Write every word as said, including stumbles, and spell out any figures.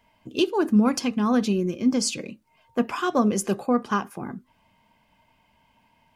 Even with more technology in the industry, the problem is the core platform.